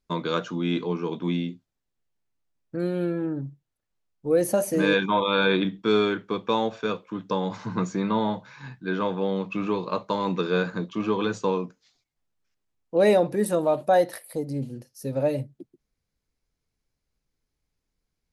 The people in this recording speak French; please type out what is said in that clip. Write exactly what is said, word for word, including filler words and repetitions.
gratuit aujourd'hui. Hmm. Oui, ça c'est. Mais genre, euh, il peut, il peut pas en faire tout le temps. Sinon, les gens vont toujours attendre, euh, toujours les soldes. Oui, en plus, on va pas être crédible, c'est vrai.